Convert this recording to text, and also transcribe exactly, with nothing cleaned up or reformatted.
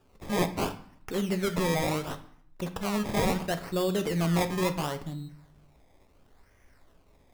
To individualize the content that's loaded in a network item.